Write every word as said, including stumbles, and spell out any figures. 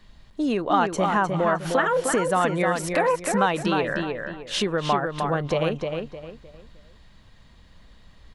You ought you to ought have to more have flounces, flounces on your on skirts, skirts, my dear, my dear, she remarked, she remarked one day. One day.